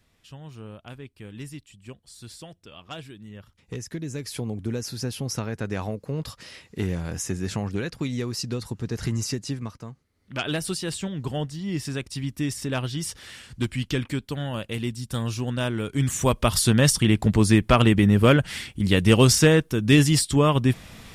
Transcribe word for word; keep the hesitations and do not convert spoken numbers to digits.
Change avec les étudiants se sentent rajeunir. Est-ce que les actions donc de l'association s'arrêtent à des rencontres et euh, ces échanges de lettres, ou il y a aussi d'autres peut-être initiatives, Martin ? Bah, l'association grandit et ses activités s'élargissent. Depuis quelques temps, elle édite un journal une fois par semestre. Il est composé par les bénévoles. Il y a des recettes, des histoires, des